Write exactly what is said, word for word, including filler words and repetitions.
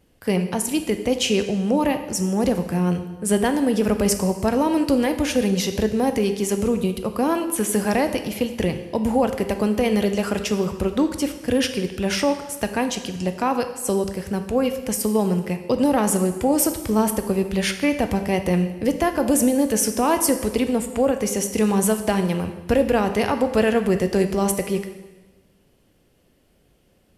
Ким, а звідти течії у море, з моря в океан. За даними Європейського парламенту, найпоширеніші предмети, які забруднюють океан – це сигарети і фільтри, обгортки та контейнери для харчових продуктів, кришки від пляшок, стаканчиків для кави, солодких напоїв та соломинки, одноразовий посуд, пластикові пляшки та пакети. Відтак, аби змінити ситуацію, потрібно впоратися з трьома завданнями – прибрати або переробити той пластик, який